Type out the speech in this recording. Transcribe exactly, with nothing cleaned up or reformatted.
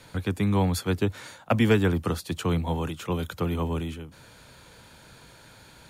marketingovom svete, aby vedeli proste, čo im hovorí človek, ktorý hovorí, že